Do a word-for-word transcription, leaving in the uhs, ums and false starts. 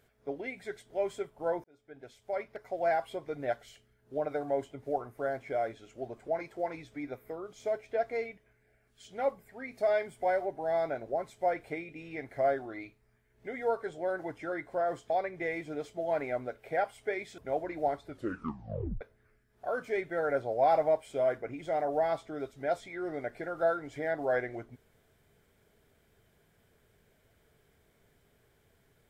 The league's explosive growth has been despite the collapse of the Knicks, one of their most important franchises. Will the twenty twenties be the third such decade? Snubbed three times by LeBron and once by K D and Kyrie, New York has learned with Jerry Krause's dawning days of this millennium that cap space is nobody wants to take it. R J Barrett has a lot of upside, but he's on a roster that's messier than a kindergarten's handwriting with